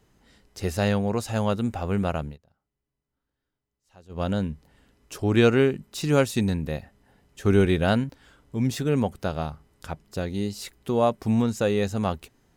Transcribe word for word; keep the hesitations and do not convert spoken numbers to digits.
제사용으로 사용하던 밥을 말합니다. 사조반은 조려를 치료할 수 있는데 조려이란 음식을 먹다가 갑자기 식도와 분문 사이에서 막혀